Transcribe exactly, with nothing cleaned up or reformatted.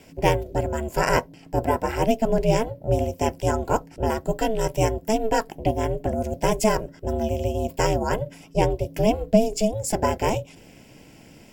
dan bermanfaat. Beberapa hari kemudian, militer Tiongkok melakukan latihan tembak dengan peluru tajam mengelilingi Taiwan yang diklaim Beijing sebagai